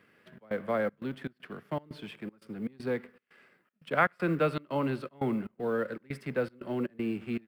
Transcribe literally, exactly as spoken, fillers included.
via, via Bluetooth to her phone so she can listen to music. Jackson doesn't own his own, or at least he doesn't own any. He